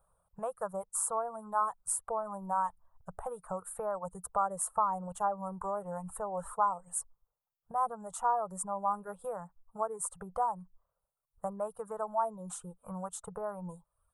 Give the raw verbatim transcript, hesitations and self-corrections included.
Make of it, soiling not, spoiling not, a petticoat fair with its bodice fine, which I will embroider and fill with flowers. Madam, the child is no longer here. What is to be done? Then make of it a winding sheet in which to bury me.